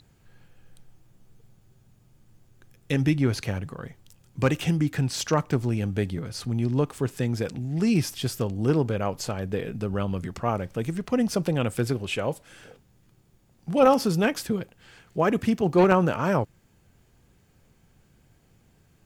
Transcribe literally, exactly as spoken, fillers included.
ambiguous category, but it can be constructively ambiguous when you look for things at least just a little bit outside the, the realm of your product. Like if you're putting something on a physical shelf, what else is next to it? Why do people go down the aisle